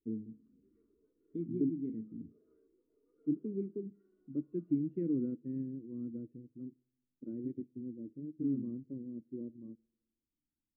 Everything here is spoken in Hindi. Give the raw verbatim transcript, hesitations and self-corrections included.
ये ये चीज़ें रहती हैं। बिल्कुल बिल्कुल बच्चे सिंसियर हो जाते हैं वहाँ जाके, मतलब प्राइवेट स्कूल में जाके। तो ये मानता हूँ आपकी बात माफ